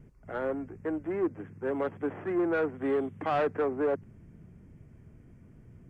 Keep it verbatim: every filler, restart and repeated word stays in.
And indeed, they must be seen as being part of the